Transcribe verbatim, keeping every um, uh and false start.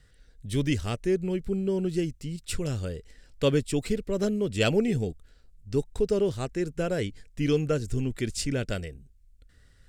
যদি হাতের নৈপুণ্য অনুযায়ী তীর ছোঁড়া হয়, তবে চোখের প্রাধান্য যেমনই হোক, দক্ষতর হাতের দ্বারাই তীরন্দাজ ধনুকের ছিলা টানেন।